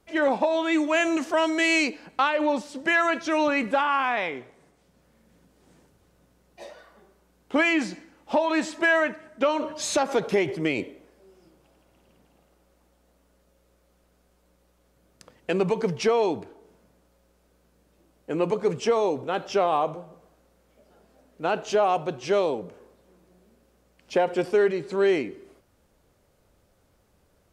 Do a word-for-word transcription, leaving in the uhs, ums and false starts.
your holy wind from me, I will spiritually die. Please, Holy Spirit, don't suffocate me. In the book of Job, in the book of Job, not Job, not Job, but Job, chapter thirty-three.